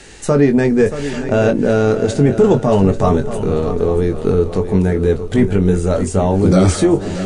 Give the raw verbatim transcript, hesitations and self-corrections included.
Stvari negde, što mi je prvo palo na pamet tokom negde pripreme za ovu emisiju,